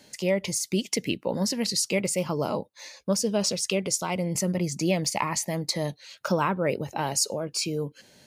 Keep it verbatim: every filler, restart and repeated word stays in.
scared to speak to people. Most of us are scared to say hello. Most of us are scared to slide in somebody's D Ms to ask them to collaborate with us or to